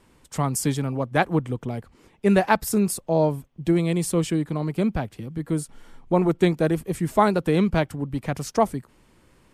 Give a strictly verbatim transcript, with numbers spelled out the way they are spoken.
transition and what that would look like in the absence of doing any socio-economic impact here, because one would think that if, if you find that the impact would be catastrophic,